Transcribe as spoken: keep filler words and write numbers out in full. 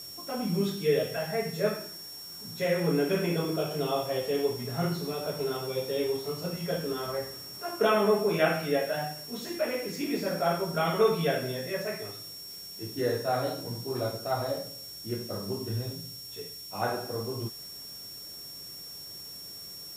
तब यूज किया जाता है जब चाहे वो नगर निगम का चुनाव है, चाहे वो विधानसभा का चुनाव है, चाहे वो संसदीय का चुनाव है, तब ब्राह्मणों को याद किया जाता है। उससे पहले किसी भी सरकार को ब्राह्मणों की याद नहीं आती। ऐसा क्यों? देखिए ऐसा है, उनको लगता है ये प्रबुद्ध है, आज प्रबुद्ध